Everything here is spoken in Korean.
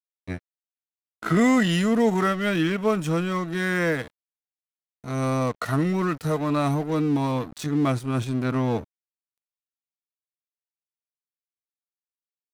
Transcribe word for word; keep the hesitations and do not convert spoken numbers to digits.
예. 그 이후로 그러면 일본 전역에 어, 강물을 타거나 혹은 뭐 지금 말씀하신 대로